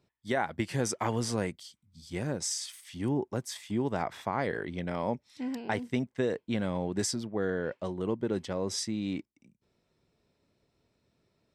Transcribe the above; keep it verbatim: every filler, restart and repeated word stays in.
Yeah, because I was like, yes, fuel, let's fuel that fire, you know? Mm-hmm. I think that, you know, this is where a little bit of jealousy